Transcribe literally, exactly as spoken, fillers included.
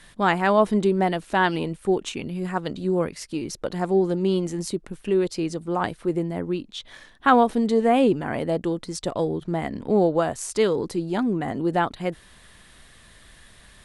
Why, how often do men of family and fortune, who haven't your excuse, but have all the means and superfluities of life within their reach, how often do they marry their daughters to old men, or, worse still, to young men without head...